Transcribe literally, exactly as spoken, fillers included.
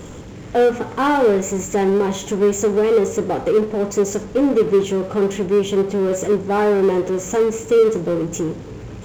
Of ours has done much to raise awareness about the importance of individual contribution towards environmental sustainability.